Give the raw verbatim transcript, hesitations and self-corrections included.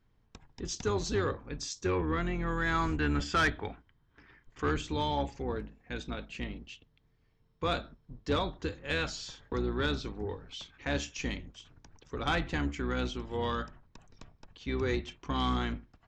it's still zero. It's still running around in a cycle. First law for it has not changed. But delta S for the reservoirs has changed. For the high temperature reservoir, Q H prime